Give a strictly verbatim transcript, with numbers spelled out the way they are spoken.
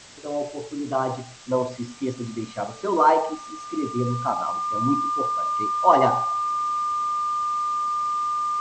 Então, a oportunidade, não se esqueça de deixar o seu like e se inscrever no canal. Isso é muito importante, hein? Olha,